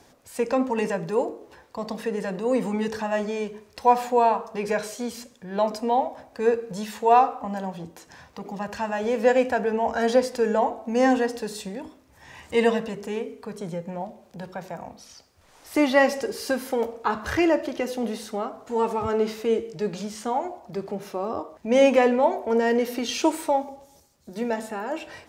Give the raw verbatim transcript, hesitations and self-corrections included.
C'est comme pour les abdos. Quand on fait des abdos, il vaut mieux travailler trois fois l'exercice lentement que dix fois en allant vite. Donc on va travailler véritablement un geste lent, mais un geste sûr, et le répéter quotidiennement de préférence. Ces gestes se font après l'application du soin pour avoir un effet de glissant, de confort, mais également on a un effet chauffant du massage